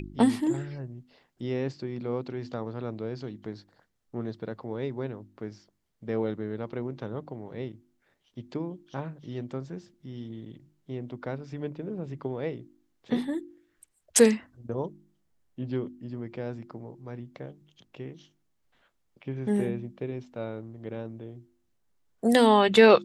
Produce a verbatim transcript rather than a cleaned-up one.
y Ajá. tan, y esto y lo otro, y estábamos hablando de eso, y pues uno espera como, hey, bueno, pues devuélveme la pregunta, ¿no? Como, hey, ¿y tú? Ah, y entonces, y, y en tu caso, ¿sí me entiendes? Así como, hey, ¿sí? Ujú. Sí. ¿No? Y yo, y yo me quedé así como, marica, ¿qué? ¿Qué es este Mm. desinterés tan grande? No, yo,